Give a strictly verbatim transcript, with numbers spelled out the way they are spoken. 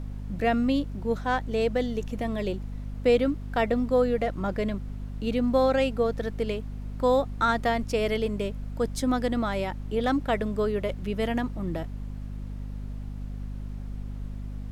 Brahmi ഗുഹാ label ലിഖിതങ്ങളിൽ പെരും കടുംഗോയുടെ മകനും ഇരുമ്പോറൈ ഗോത്രത്തിലെ കോ ആതാൻ ചേരലിന്റെ കൊച്ചുമകനുമായ ഇളം കടുംഗോയുടെ വിവരണം ഉണ്ട്.